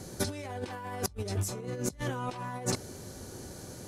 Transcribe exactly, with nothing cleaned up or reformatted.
We are live, we got tears in our eyes.